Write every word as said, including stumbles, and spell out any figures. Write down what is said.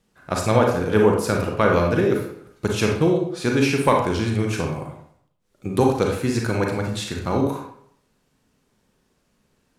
Основатель Револьт-центра Павел Андреев подчеркнул следующие факты жизни ученого. Доктор физико-математических наук,